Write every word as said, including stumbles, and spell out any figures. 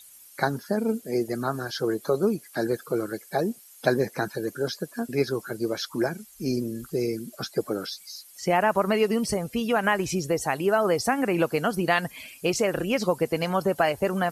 cáncer eh, de mama sobre todo, y tal vez colorectal, tal vez cáncer de próstata, riesgo cardiovascular y de osteoporosis. Se hará por medio de un sencillo análisis de saliva o de sangre y lo que nos dirán es el riesgo que tenemos de padecer una